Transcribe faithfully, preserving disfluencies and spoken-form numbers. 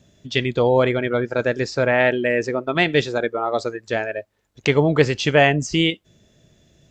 i genitori, con i propri fratelli e sorelle. Secondo me invece sarebbe una cosa del genere. Perché comunque se ci pensi,